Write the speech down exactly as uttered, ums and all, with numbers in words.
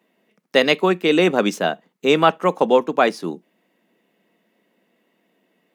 তেনেকৈ কেলেই ভাবিছা? এইমাত্ৰ খবৰটো পাইছোঁ।